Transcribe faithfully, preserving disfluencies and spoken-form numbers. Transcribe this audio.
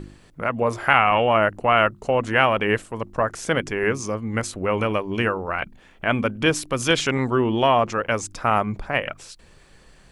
That was how I acquired cordiality for the proximities of Miss Willilla Learrat, and the disposition grew larger as time passed.